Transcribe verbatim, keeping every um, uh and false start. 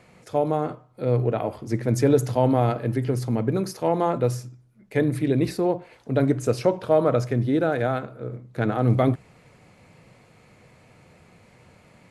Trauma äh, oder auch sequentielles Trauma, Entwicklungstrauma, Bindungstrauma. Das kennen viele nicht so. Und dann gibt es das Schocktrauma, das kennt jeder. Ja, äh, keine Ahnung, Bank.